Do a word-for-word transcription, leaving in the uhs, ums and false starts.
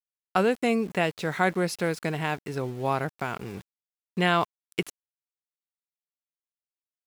Other thing that your hardware store is going to have is a water fountain. Now, it's